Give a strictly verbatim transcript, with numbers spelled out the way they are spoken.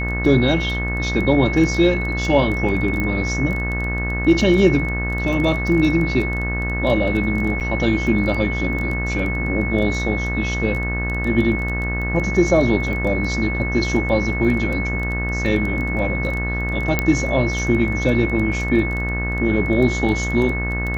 döner, işte domates ve soğan koydurdum arasına. Geçen yedim. Sonra baktım, dedim ki vallahi dedim bu Hatay usulü daha güzel oluyormuş ya. O bol soslu işte, ne bileyim, patates az olacak bu arada. Şimdi patates çok fazla koyunca ben çok sevmiyorum bu arada. Ama patates az, şöyle güzel yapılmış bir böyle bol soslu